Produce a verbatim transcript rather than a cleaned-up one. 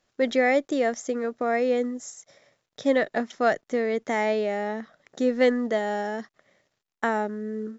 majority of Singaporeans cannot afford to retire given the um